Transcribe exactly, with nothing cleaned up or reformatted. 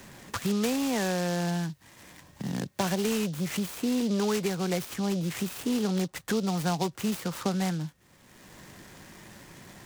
Primer, euh, euh, parler est difficile, nouer des relations est difficile, on est plutôt dans un repli sur soi-même.